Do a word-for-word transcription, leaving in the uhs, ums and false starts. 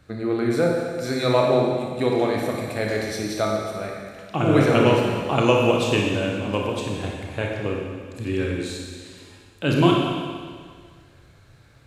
when you were a loser? Because you're like, well, you're the one who fucking came here to see stand-ups, mate. I, Always I, love, I love watching um, I love watching heck, heckler videos. As much